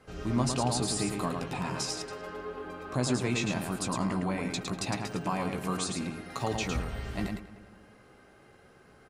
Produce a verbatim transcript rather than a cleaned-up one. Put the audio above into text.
We must also safeguard the past. Preservation efforts are underway to protect the biodiversity, culture, and